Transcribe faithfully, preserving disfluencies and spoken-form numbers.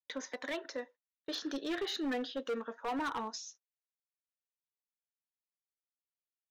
Ritus verdrängte, wichen die irischen Mönche dem Reformer aus.